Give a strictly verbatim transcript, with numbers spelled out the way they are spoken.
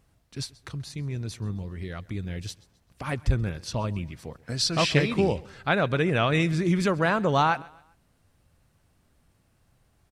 Just come see me in this room over here. I'll be in there just five, ten minutes. That's all I need you for. That's so okay, shady. Cool. I know, but, you know, he was, he was around a lot.